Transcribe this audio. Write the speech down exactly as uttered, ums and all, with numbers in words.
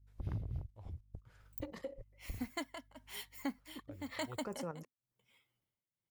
어. 아니 뭐 까진 안 돼.